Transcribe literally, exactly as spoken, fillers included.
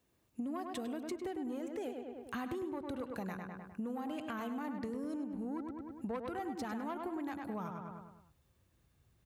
ᱱᱚᱣᱟ ᱪᱚᱞᱚᱛ ᱪᱤᱛᱟᱹᱨ ᱧᱮᱞᱛᱮ ᱟᱹᱰᱤᱧ ᱵᱚᱛᱚᱨᱚᱜ ᱠᱟᱱᱟ᱾ ᱱᱚᱣᱟ ᱨᱮ ᱟᱭᱢᱟ ᱰᱟᱹᱱ, ᱵᱷᱩᱛ, ᱵᱚᱛᱚᱨᱟᱱ ᱡᱟᱱᱣᱟᱨ ᱠᱚ ᱢᱮᱱᱟᱜ ᱠᱚᱣᱟ᱾